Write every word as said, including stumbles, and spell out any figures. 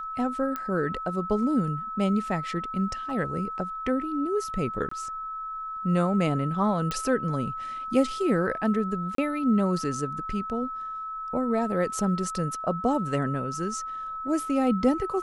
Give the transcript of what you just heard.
ever heard of a balloon manufactured entirely of dirty newspapers? No man in Holland, certainly, yet here, under the very noses of the people, or rather at some distance above their noses, was the identical